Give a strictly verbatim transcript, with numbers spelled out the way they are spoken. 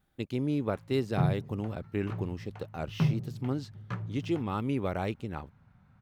نکیمی ورتے زأے کُنوُہ اپریل کُنوُہ شیٚتھ تہٕ ارشیٖتھ تھس منٛز، یہِ چھِ مامی ورائی کے ناو۔